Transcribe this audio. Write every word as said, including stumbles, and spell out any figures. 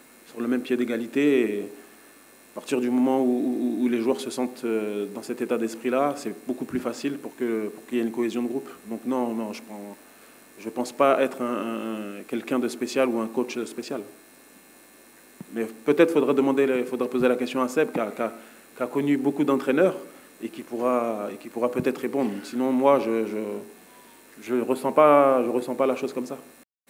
sur le même pied d'égalité. Et à partir du moment où, où, où les joueurs se sentent dans cet état d'esprit-là, c'est beaucoup plus facile pour que, pour qu'il y ait une cohésion de groupe. Donc non, non, je prends, je pense pas être un, un, quelqu'un de spécial ou un coach spécial. Mais peut-être faudra demander, il faudra poser la question à Seb, qui a, qui a, qui a connu beaucoup d'entraîneurs et qui pourra, et qui pourra peut-être répondre. Sinon, moi, je je, je ressens pas, je ressens pas la chose comme ça.